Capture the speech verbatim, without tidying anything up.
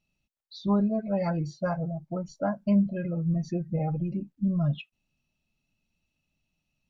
Suele realizar la puesta entre los meses de abril y mayo.